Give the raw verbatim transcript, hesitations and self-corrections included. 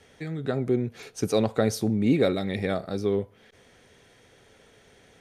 gegangen bin, ist jetzt auch noch gar nicht so mega lange her. Also